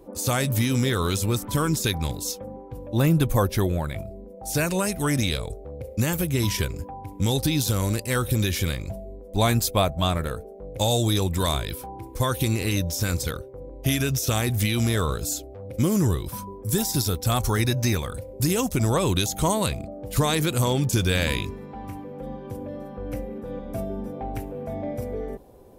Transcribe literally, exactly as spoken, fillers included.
side view mirrors with turn signals, lane departure warning, satellite radio, navigation, multi-zone air conditioning, blind spot monitor, all-wheel drive, parking aid sensor, heated side view mirrors, moonroof. This is a top-rated dealer. The open road is calling. Drive it home today.